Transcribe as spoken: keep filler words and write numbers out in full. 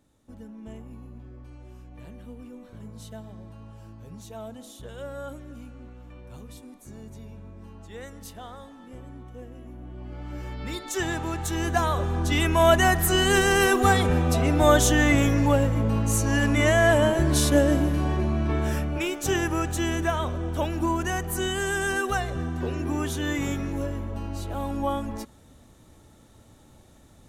的美，然后用很小很小的声音告诉自己坚强面对。你知不知道寂寞的滋味？寂寞是因为思念谁？你知不知道痛苦的滋味？痛苦是因为想忘记。